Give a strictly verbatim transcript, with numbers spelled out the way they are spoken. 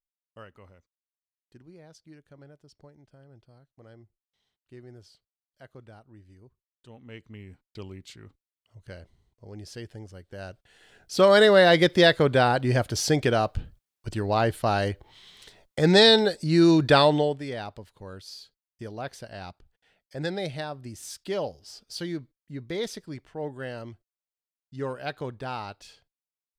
All right, go ahead. Did we ask you to come in at this point in time and talk when I'm giving this Echo Dot review? Don't make me delete you. Okay. Well, when you say things like that. So anyway, I get the Echo Dot. You have to sync it up with your Wi-Fi. And then you download the app, of course, the Alexa app. And then they have these skills. So you, you basically program your Echo Dot